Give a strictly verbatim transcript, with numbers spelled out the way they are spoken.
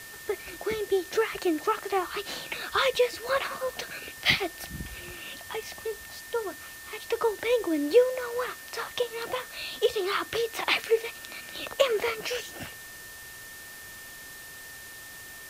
Queen bee, dragon, crocodile, I, I just want to hold pets. Ice cream store, Hatchical penguin, you know what I'm talking about. Eating out pizza every day. Inventors.